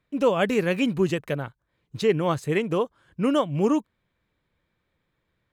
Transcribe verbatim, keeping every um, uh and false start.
ᱤᱧ ᱫᱚ ᱟᱹᱰᱤ ᱨᱟᱹᱜᱤᱧ ᱵᱩᱡᱷᱮᱫ ᱠᱟᱱᱟ ᱡᱮ ᱱᱚᱶᱟ ᱥᱮᱨᱮᱧ ᱫᱚ ᱱᱩᱱᱟᱹᱜ ᱢᱩᱨᱩᱠ